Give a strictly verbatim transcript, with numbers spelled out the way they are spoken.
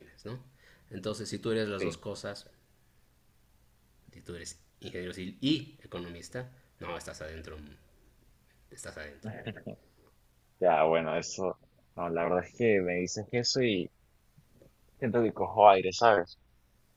¿no? Entonces, si tú eres las sí. dos cosas, si tú eres ingeniero civil y economista, no, estás adentro, estás adentro. Ya, bueno, eso, no, la verdad es que me dices eso y siento que cojo aire, ¿sabes?